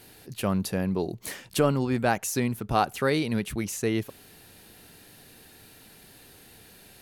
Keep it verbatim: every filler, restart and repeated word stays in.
John Turnbull. John will be back soon for part three, in which we see if